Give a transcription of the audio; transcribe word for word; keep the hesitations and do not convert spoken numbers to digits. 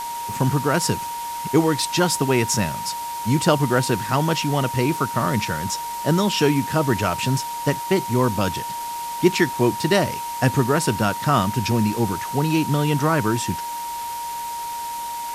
from Progressive. It works just the way it sounds. You tell Progressive how much you want to pay for car insurance, and they'll show you coverage options that fit your budget. Get your quote today at Progressive dot com to join the over twenty-eight million drivers who